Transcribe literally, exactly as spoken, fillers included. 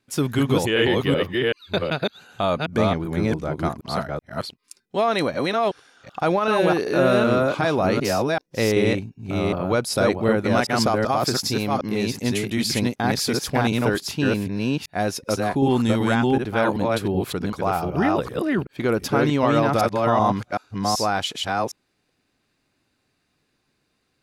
So Google. Yeah, you Google. Yeah. But, uh, Bing with Google dot com. Sorry. Well, anyway, we know I want to uh, highlight a, a website where the Microsoft Office team is introducing Access twenty thirteen as a cool new rapid development tool for the cloud. Really? If you go to tinyurl dot com slash